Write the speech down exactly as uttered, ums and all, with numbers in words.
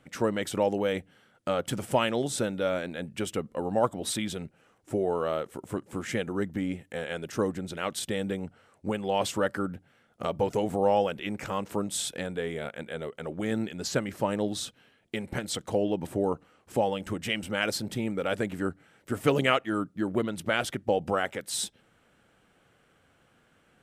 Troy makes it all the way uh, to the finals, and uh, and, and just a, a remarkable season for, uh, for for for Shanda Rigby and, and the Trojans. An outstanding win-loss record, uh, both overall and in conference, and a, uh, and, and a and a win in the semifinals in Pensacola before falling to a James Madison team that I think if you're if you're filling out your your women's basketball brackets,